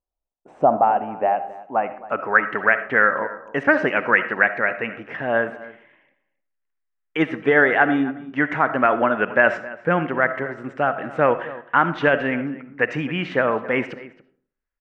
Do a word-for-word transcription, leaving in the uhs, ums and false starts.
somebody that's like a great director, or especially a great director, I think, because it's very, I mean, you're talking about one of the best film directors and stuff, and so I'm judging the T V show based